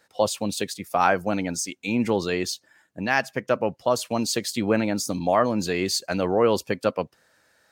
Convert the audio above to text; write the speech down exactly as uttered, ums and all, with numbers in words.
plus one sixty-five win against the Angels ace. The Nats picked up a plus one sixty win against the Marlins ace, and the Royals picked up a